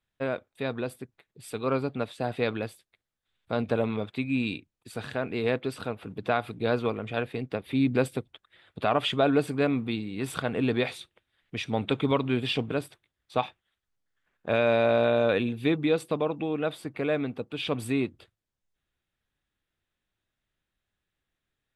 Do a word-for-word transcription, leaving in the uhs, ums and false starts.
فيها بلاستيك، السيجاره ذات نفسها فيها بلاستيك. فانت لما بتيجي تسخن إيه، هي بتسخن في البتاع في الجهاز ولا مش عارف إيه، انت في بلاستيك. ما تعرفش بقى البلاستيك ده لما بيسخن ايه اللي بيحصل. مش منطقي برضو تشرب بلاستيك، صح؟ آه الفيب يا اسطى برضو نفس الكلام، انت بتشرب زيت.